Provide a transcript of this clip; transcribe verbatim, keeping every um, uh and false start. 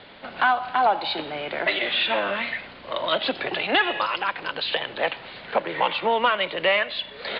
I'll, I'll audition later. Are you shy? Oh, that's a pity. Never mind, I can understand that. Probably wants more money to dance.